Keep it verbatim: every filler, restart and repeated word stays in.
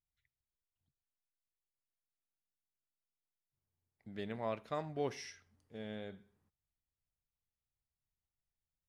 Benim arkam boş. Ee,